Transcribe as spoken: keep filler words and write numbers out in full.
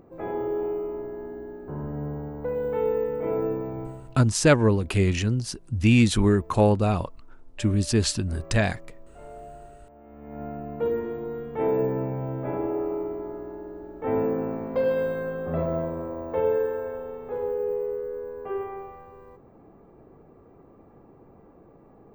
On several occasions, these were called out to resist an attack.